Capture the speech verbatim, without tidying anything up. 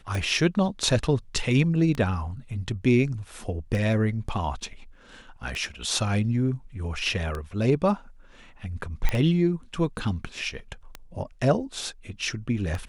I should not settle tamely down into being the forbearing party. I should assign you your share of labour, and compel you to accomplish it, or else it should be left